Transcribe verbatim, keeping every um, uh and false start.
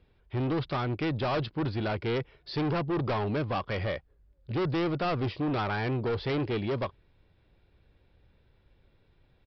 ہندوستان کے جاج پور ضلع کے سنگھاپور گاؤں میں واقع ہے، جو دیوتا وشنو نارائن گوسین کے لیے وقف